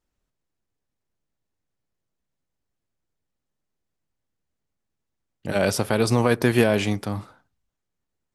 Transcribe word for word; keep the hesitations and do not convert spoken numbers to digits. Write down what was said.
É, essa férias não vai ter viagem, então.